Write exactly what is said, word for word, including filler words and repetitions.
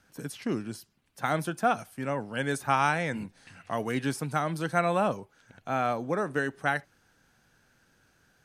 It's true. Just times are tough. You know, rent is high and our wages sometimes are kind of low. Uh, what are very practical